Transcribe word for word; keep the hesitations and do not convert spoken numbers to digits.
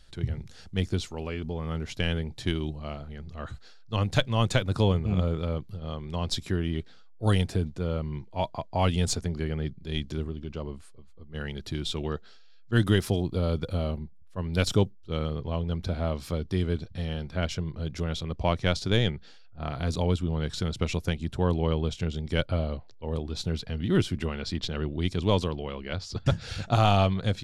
to again make this relatable and understanding to uh, again, our non non-technical and mm. uh, uh, um, non-security oriented um, audience. I think they, again, they they did a really good job of, of, of marrying the two. So we're very grateful uh, um, from Netskope, uh, allowing them to have uh, David and Hashim uh, join us on the podcast today. And uh, as always, we want to extend a special thank you to our loyal listeners and get uh, loyal listeners and viewers who join us each and every week, as well as our loyal guests. um, if